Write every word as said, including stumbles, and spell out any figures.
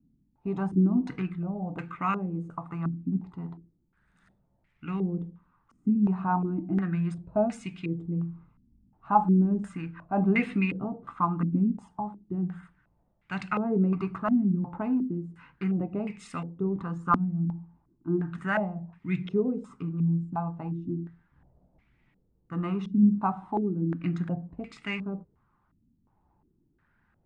He does not ignore the cries of the afflicted. Lord, see how my enemies persecute me. Have mercy and lift me up from the gates of death, that I may declare your praises in the gates of daughter Zion, and there rejoice in your salvation. The nations have fallen into the pit they have